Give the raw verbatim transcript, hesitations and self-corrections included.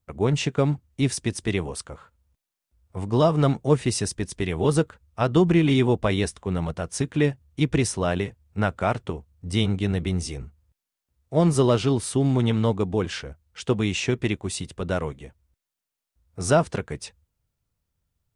гонщиком и в спецперевозках. В главном офисе спецперевозок одобрили его поездку на мотоцикле и прислали на карту деньги на бензин. Он заложил сумму немного больше, чтобы еще перекусить по дороге. Завтракать